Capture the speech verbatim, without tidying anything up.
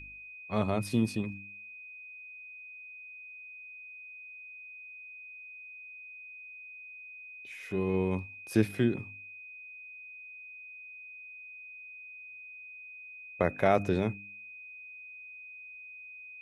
Aham, sim, sim. Show. Você fi... Pacatas, né?